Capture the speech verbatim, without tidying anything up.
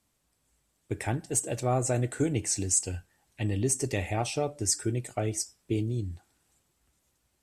Bekannt ist etwa seine Königsliste, eine Liste der Herrscher des Königreichs Benin.